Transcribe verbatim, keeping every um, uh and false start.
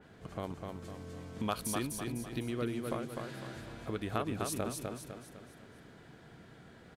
Ähm, ähm, macht Sinn in dem jeweiligen Fall, aber die haben das da.